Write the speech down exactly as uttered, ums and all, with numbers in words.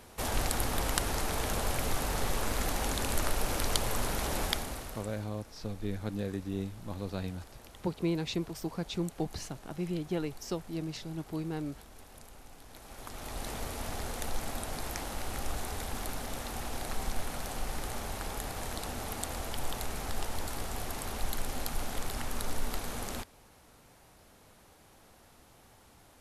Takového, co by hodně lidí mohlo zajímat. Pojďme ji našim posluchačům popsat, aby věděli, co je myšleno pojmem.